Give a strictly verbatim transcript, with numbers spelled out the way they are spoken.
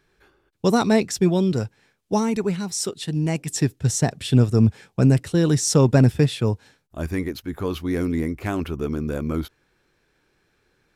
Well, that makes me wonder, why do we have such a negative perception of them when they're clearly so beneficial? I think it's because we only encounter them in their most